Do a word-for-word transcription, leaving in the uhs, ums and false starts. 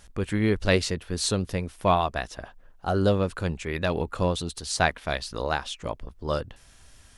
but we replace it with something far better, a love of country that will cause us to sacrifice the last drop of blood.